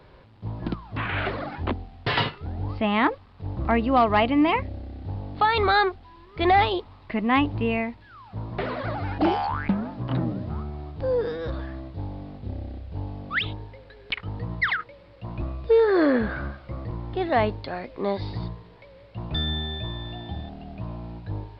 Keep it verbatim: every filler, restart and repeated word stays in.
Sam? Are you all right in there? Fine, Mom. Good night. Good night, dear. Good night, darkness.